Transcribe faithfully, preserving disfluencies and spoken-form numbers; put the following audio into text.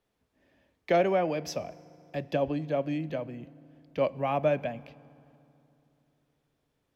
Go to our website at w w w dot rabobank